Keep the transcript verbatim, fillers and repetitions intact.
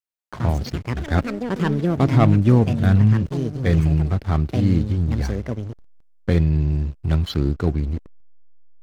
ขอสิครับพระธรรมโยบพระธรรมโยบนั้นเป็นพระธรรมที่ยิ่งใหญ่เป็นหนังสือกวีนิพนธ์